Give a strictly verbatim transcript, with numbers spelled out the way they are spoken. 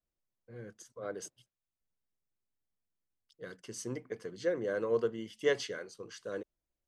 Evet, maalesef. Ya kesinlikle tabii canım. Yani o da bir ihtiyaç yani sonuçta. Hani